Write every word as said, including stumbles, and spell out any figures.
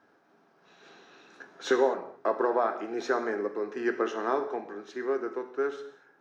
Segon, aprovar inicialment la plantilla personal comprensiva de totes